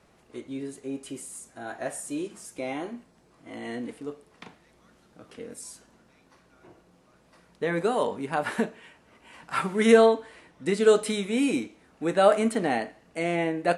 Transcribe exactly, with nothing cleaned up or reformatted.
It uses A T S C scan, and if you look, okay, let's, there we go. You have a real digital T V without internet, and that